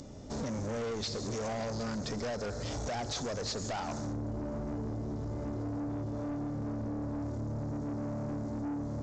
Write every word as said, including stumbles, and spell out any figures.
in ways that we all learn together. That's what it's about.